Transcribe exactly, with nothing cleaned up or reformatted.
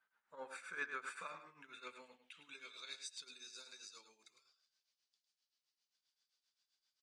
En fait de femme, nous avons tous les restes les uns les autres.